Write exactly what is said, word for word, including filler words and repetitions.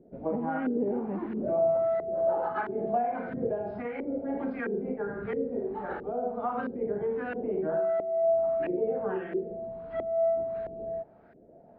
What happened? So I can play that same frequency of the speaker into of the speaker into the speaker, making it ring.